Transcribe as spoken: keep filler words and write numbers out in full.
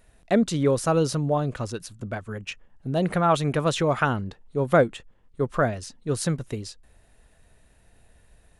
Empty your cellars and wine closets of the beverage, and then come out and give us your hand, your vote, your prayers, your sympathies.